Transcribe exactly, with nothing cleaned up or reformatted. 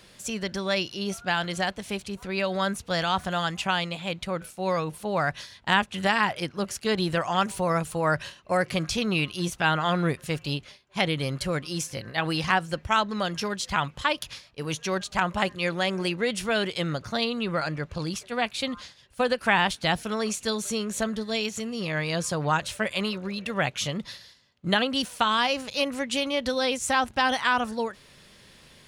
See the delay eastbound is at the fifty-three oh one split off and on trying to head toward four oh four. After that, it looks good either on four oh four or continued eastbound on Route fifty headed in toward Easton. Now we have the problem on Georgetown Pike. It was Georgetown Pike near Langley Ridge Road in McLean. You were under police direction for the crash. Definitely still seeing some delays in the area, so watch for any redirection. ninety-five in Virginia, delays southbound out of Lorton.